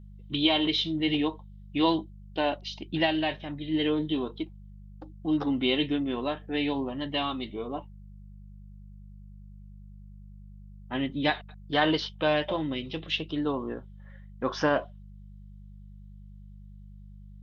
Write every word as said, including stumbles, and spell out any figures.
bir yerleşimleri yok. Yolda işte ilerlerken birileri öldüğü vakit uygun bir yere gömüyorlar ve yollarına devam ediyorlar. Hani ya- yerleşik bir hayat olmayınca bu şekilde oluyor. Yoksa